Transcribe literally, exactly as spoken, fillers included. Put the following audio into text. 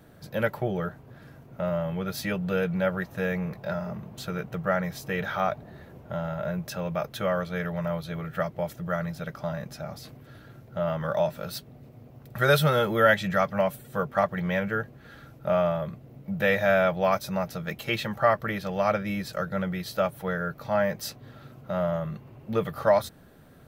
in a cooler um, with a sealed lid and everything, um, so that the brownies stayed hot uh, until about two hours later when I was able to drop off the brownies at a client's house um, or office. For this one, we were actually dropping off for a property manager. Um, they have lots and lots of vacation properties. A lot of these are going to be stuff where clients um, live across